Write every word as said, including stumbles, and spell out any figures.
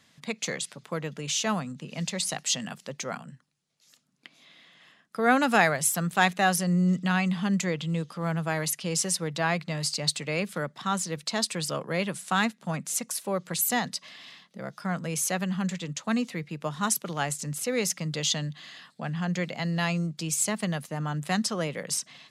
pictures purportedly showing the interception of the drone. Coronavirus. Some five thousand nine hundred new coronavirus cases were diagnosed yesterday for a positive test result rate of five point six four percent. There are currently seven hundred twenty-three people hospitalized in serious condition, one hundred ninety-seven of them on ventilators.